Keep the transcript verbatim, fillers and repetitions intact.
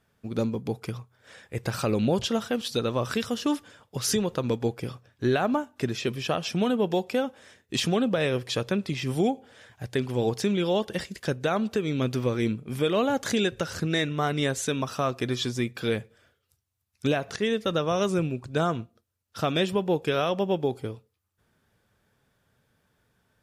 מוקדם בבוקר. את החלומות שלכם, שזה הדבר הכי חשוב, עושים אותם בבוקר. למה? כדי שבשעה שמונה בבוקר, שמונה בערב, כשאתם תשבו, אתם כבר רוצים לראות איך התקדמתם עם הדברים, ולא להתחיל לתכנן מה אני אעשה מחר כדי שזה יקרה. להתחיל את הדבר הזה מוקדם. חמש בבוקר, ארבע בבוקר.